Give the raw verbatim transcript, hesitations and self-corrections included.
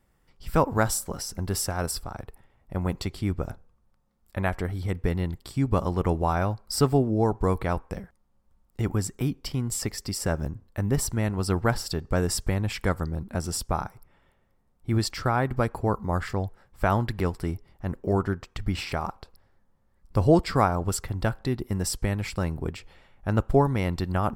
He felt restless and dissatisfied and went to Cuba. And after he had been in Cuba a little while, civil war broke out there. It was eighteen sixty-seven, and this man was arrested by the Spanish government as a spy. He was tried by court-martial, found guilty, and ordered to be shot. The whole trial was conducted in the Spanish language, and the poor man did not